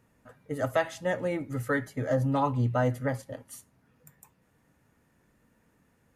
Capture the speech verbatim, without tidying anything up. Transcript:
is affectionately referred to as "Noggy" by its residents.